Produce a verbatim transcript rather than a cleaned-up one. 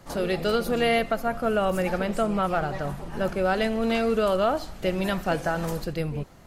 Sobre todo suele pasar con los medicamentos más baratos. Los que valen un euro o dos terminan faltando mucho tiempo.